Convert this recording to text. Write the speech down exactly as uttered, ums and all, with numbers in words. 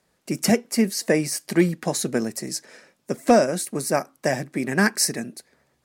Detectives faced three possibilities. The first was that there had been an accident.